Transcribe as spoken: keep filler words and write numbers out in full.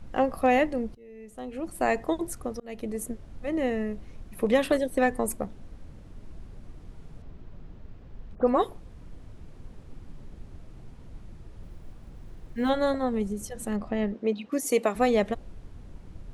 Incroyable, donc euh, cinq jours, ça compte quand on a que deux semaines. Euh, il faut bien choisir ses vacances, quoi. Comment? Non, non, non, mais c'est sûr, c'est incroyable. Mais du coup, c'est parfois, il y a plein